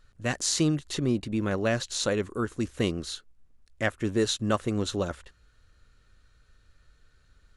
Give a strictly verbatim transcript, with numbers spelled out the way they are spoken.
That seemed to me to be my last sight of earthly things. After this, nothing was left.